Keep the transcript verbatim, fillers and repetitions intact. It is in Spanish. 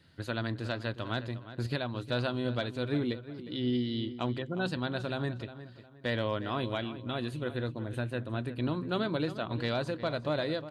Es solamente salsa de tomate. Es que la mostaza a mí me parece horrible. Y aunque es una semana solamente. Pero no, igual, no, yo sí prefiero comer salsa de tomate, que no, no me molesta, aunque va a ser para toda la vida,